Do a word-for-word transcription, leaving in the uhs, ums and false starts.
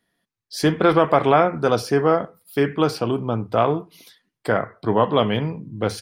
Sempre es va parlar de la seva feble salut mental que, probablement, va ser